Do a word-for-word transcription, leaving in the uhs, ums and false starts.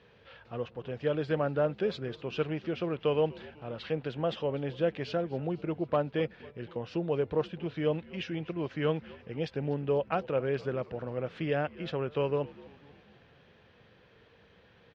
a los potenciales demandantes de estos servicios, sobre todo a las gentes más jóvenes, ya que es algo muy preocupante el consumo de prostitución y su introducción en este mundo a través de la pornografía y sobre todo